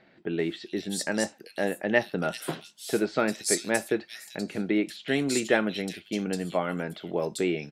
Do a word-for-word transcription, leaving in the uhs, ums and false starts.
beliefs is an anathema to the scientific method and can be extremely damaging to human and environmental well-being.